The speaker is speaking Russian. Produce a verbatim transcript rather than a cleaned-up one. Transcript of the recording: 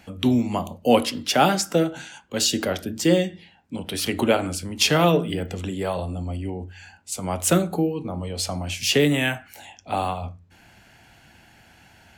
думал очень часто, почти каждый день, ну, то есть регулярно замечал, и это влияло на мою самооценку, на мое самоощущение.